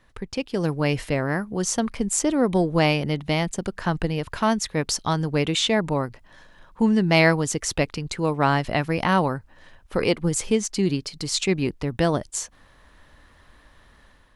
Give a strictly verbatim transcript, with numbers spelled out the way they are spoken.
particular wayfarer was some considerable way in advance of a company of conscripts on the way to Cherbourg, whom the mayor was expecting to arrive every hour, for it was his duty to distribute their billets.